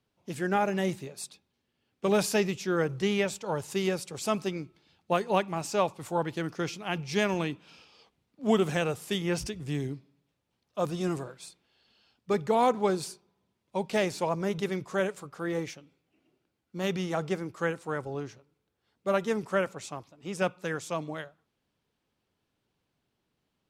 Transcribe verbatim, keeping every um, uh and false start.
if you're not an atheist, but let's say that you're a deist or a theist or something like, like myself before I became a Christian, I generally would have had a theistic view of the universe. But God was, okay, so I may give him credit for creation. Maybe I'll give him credit for evolution. But I give him credit for something. He's up there somewhere.